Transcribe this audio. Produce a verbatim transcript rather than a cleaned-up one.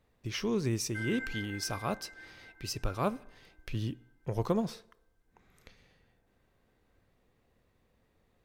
des choses et essayer, puis ça rate, puis c'est pas grave, puis on recommence.